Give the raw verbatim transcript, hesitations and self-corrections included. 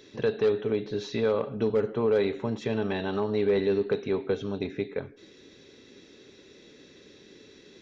centre té autorització d'obertura i funcionament en el nivell educatiu que es modifica.